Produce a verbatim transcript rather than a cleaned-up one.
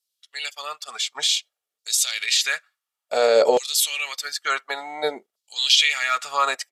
öğretmeniyle falan tanışmış vesaire işte. Ee, orada sonra matematik öğretmeninin onun şey hayatı falan etkilemiş.